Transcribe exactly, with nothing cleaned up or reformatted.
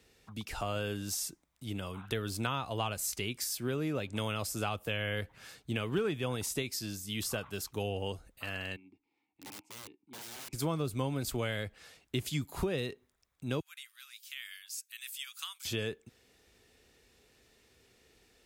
because, you know, there was not a lot of stakes really, like no one else is out there. You know, really the only stakes is you set this goal and, and that's it. You know, it's one of those moments where if you quit, nobody really cares. And if you accomplish it,